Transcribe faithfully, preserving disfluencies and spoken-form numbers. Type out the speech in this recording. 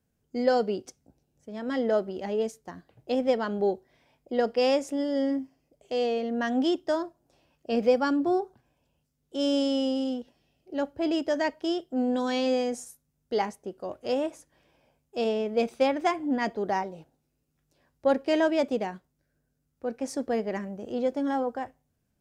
Lobit, se llama Lobit, ahí está, es de bambú. Lo que es el, el manguito es de bambú y los pelitos de aquí no es plástico, es eh, de cerdas naturales. ¿Por qué lo voy a tirar? Porque es súper grande y yo tengo la boca